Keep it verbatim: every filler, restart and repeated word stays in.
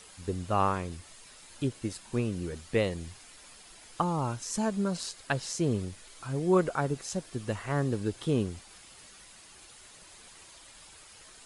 been thine, if his queen you had been. Ah, sad must I sing, I would I'd accepted the hand of the king.